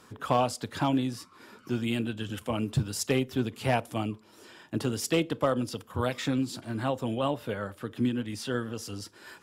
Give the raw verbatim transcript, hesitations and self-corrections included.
costs to counties through the indigent fund, to the state through the C A T fund, and to the state departments of corrections and health and welfare for community services